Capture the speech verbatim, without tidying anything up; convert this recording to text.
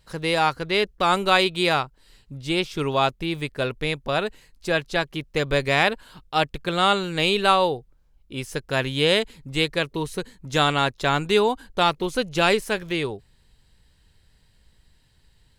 आखदे-आखदे तंग आई गेआ जे शुरुआती विकल्पें पर चर्चा कीते बगैर अटकलां नेईं लाओ, इस करियै जेकर तुस जाना चांह्‌दे ओ तां तुस जाई सकदे ओ।